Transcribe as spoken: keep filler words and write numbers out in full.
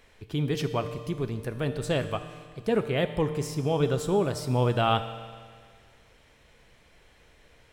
e che invece qualche tipo di intervento serva. È chiaro che Apple che si muove da sola e si muove da